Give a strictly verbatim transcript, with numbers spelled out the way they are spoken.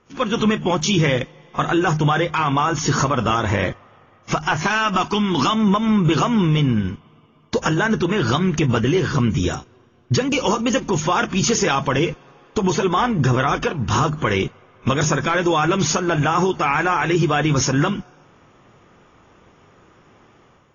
पर जो तुम्हें पहुंची है और अल्लाह तुम्हारे आमाल से खबरदार है। फअसाबकुम गम्मम बिगम्मिन, तो अल्लाह ने तुम्हें गम के बदले गम दिया। जंग ओहद में जब कुफ्फार पीछे से आ पड़े तो मुसलमान घबराकर भाग पड़े, मगर सरकार दो आलम सल्लल्लाहु तआला अलैहि वसल्लम